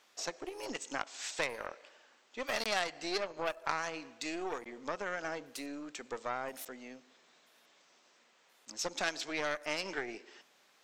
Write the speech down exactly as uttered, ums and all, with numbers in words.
It's like, what do you mean it's not fair? Do you have any idea what I do or your mother and I do to provide for you? And sometimes we are angry